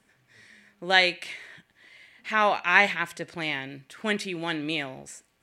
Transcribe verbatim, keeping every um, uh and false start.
Like how I have to plan twenty-one meals